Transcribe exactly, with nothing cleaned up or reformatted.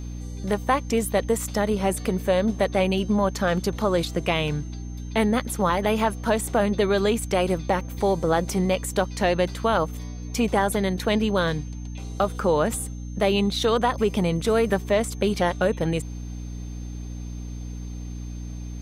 The fact is that the study has confirmed that they need more time to polish the game. And that's why they have postponed the release date of Back four Blood to next October twelfth, two thousand twenty-one. Of course, they ensure that we can enjoy the first beta open this